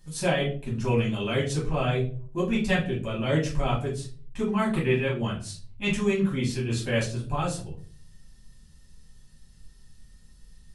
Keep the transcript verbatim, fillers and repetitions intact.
side controlling a large supply will be tempted by large profits to market it at once and to increase it as fast as possible.